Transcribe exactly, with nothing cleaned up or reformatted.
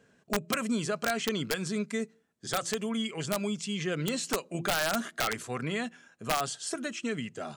U první zaprášený benzinky za cedulí oznamující, že město Ukiah, Kalifornie, vás srdečně vítá.